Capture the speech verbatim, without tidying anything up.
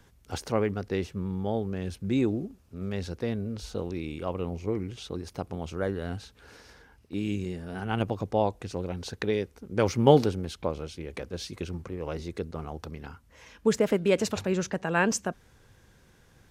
es troba ell mateix molt més viu, més atent, se li obren els ulls, se li estapen les orelles, i anant a poc a poc, que és el gran secret, veus moltes més coses, i aquest sí que és un privilegi que et dona el caminar. Vostè ha fet viatges pels Països Catalans.